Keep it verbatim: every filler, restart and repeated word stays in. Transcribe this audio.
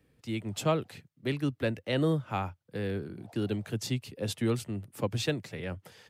de er ikke en tolk, hvilket blandt andet har øh, givet dem kritik af Styrelsen for Patientklager.